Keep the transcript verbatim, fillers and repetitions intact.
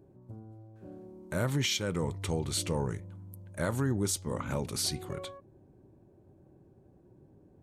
Every shadow told a story. Every whisper held a secret.